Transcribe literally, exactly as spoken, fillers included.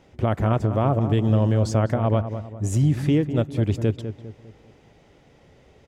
Plakate waren wegen Naomi Osaka, aber sie fehlt natürlich der